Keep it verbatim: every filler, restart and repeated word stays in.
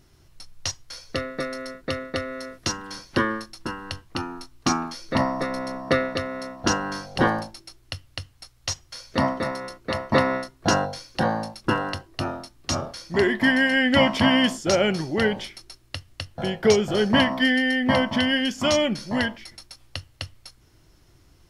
Making a cheese sandwich, because I'm making a cheese sandwich.